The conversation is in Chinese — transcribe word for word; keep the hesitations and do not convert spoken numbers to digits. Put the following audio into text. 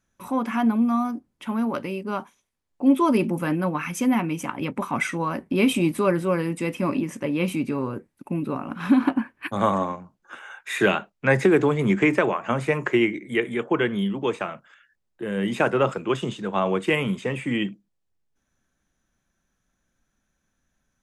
后它能不能成为我的一个工作的一部分，那我还现在还没想，也不好说。也许做着做着就觉得挺有意思的，也许就工作了。啊，是啊，那这个东西你可以在网上先可以也也或者你如果想呃一下得到很多信息的话，我建议你先去